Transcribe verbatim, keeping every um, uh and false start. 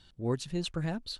Words of his, perhaps?